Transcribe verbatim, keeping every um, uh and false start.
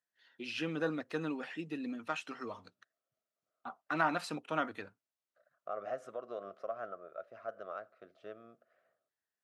الgym ده المكان الوحيد اللي ما ينفعش تروح لوحدك. أ أنا عن نفسي مقتنع بكده. أنا باحس برضه إن بصراحة لمّا بيبقى في حد معاك في الgym